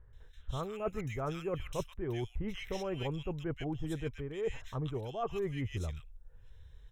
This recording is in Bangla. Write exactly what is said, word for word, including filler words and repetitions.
সাংঘাতিক যানজট সত্ত্বেও ঠিক সময়ে গন্তব্যে পৌঁছে যেতে পেরে আমি তো অবাক হয়ে গিয়েছিলাম।